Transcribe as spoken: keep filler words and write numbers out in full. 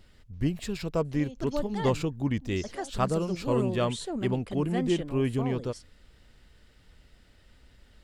বিংশ শতাব্দীর প্রথম দশকগুলিতে সাধারণ সরঞ্জাম এবং কর্মীদের প্রয়োজনীয়তা